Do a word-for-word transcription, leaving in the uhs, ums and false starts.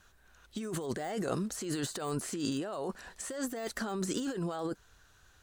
Yuval Dagim, Caesarstone C E O, says that comes even while the